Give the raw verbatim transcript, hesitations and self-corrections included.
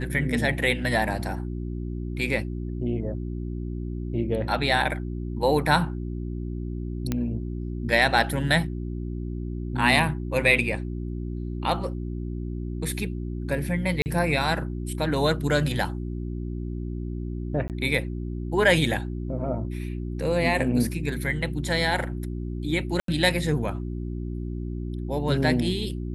Girlfriend के साथ train में जा रहा था, ठीक है। ठीक है। ठीक है। अब यार वो उठा, हम्म। गया बाथरूम में, आया हम्म। और बैठ गया। अब उसकी गर्लफ्रेंड ने देखा यार उसका लोअर पूरा गीला, ठीक है, पूरा गीला। हाँ। तो यार हम्म। उसकी गर्लफ्रेंड ने पूछा यार ये पूरा गीला कैसे हुआ। वो बोलता कि हम्म।